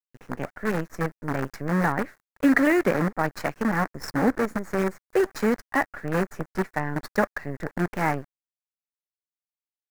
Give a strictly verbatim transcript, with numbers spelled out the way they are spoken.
You can get creative later in life, including by checking out the small businesses featured at creativity found dot co dot uk.